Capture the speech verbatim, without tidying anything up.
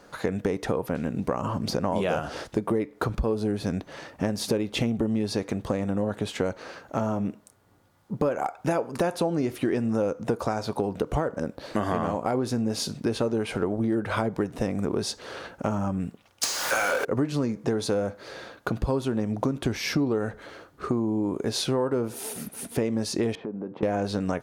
and Beethoven and Brahms and all yeah. the, the great composers and, and studied chamber music and play in an orchestra. Um, but that that's only if you're in the, the classical department. Uh-huh. You know, I was in this this other sort of weird hybrid thing that was um, uh, originally there was a composer named Gunther Schuller who is sort of famous-ish in the jazz and like